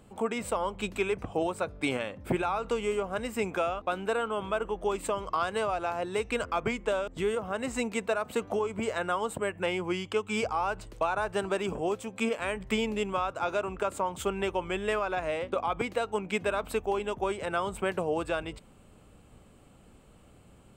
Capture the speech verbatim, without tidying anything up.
खुड़ी song की clip हो सकती है। फिलहाल तो यो यो हनी सिंह का पंद्रह नवंबर को कोई सॉन्ग आने वाला है, लेकिन अभी तक यो यो हनी सिंह की तरफ से कोई भी अनाउंसमेंट नहीं हुई, क्योंकि आज बारह जनवरी हो चुकी है एंड तीन दिन बाद अगर उनका सॉन्ग सुनने को मिलने वाला है तो अभी तक उनकी तरफ से कोई ना कोई अनाउंसमेंट हो जानी चाहिए।